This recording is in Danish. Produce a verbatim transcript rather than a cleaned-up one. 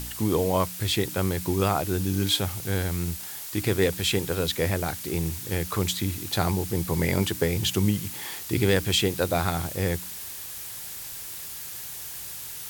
ud over patienter med godartede lidelser. Det kan være patienter, der skal have lagt en kunstig tarmåbning på maven tilbage, en stomi. Det kan være patienter, der har